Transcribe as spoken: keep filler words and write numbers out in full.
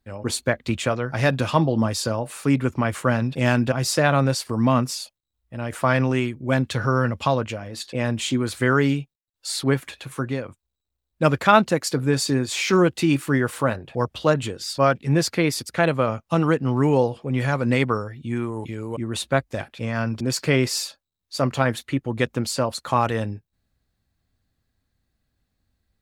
you know, respect each other. I had to humble myself, plead with my friend, and I sat on this for months. And I finally went to her and apologized, and she was very swift to forgive. Now, the context of this is surety for your friend or pledges. But in this case, it's kind of a unwritten rule. When you have a neighbor, you, you, you respect that. And in this case, sometimes people get themselves caught in